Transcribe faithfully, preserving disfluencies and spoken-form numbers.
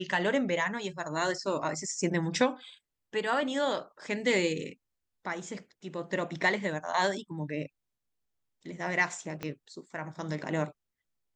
el calor en verano, y es verdad, eso a veces se siente mucho, pero ha venido gente de países tipo tropicales de verdad y como que les da gracia que suframos tanto el calor.